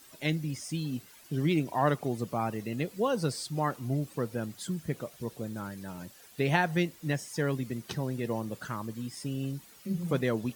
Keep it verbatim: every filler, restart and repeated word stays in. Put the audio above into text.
N B C was reading articles about it, and it was a smart move for them to pick up Brooklyn Nine-Nine. They haven't necessarily been killing it on the comedy scene mm-hmm. for their week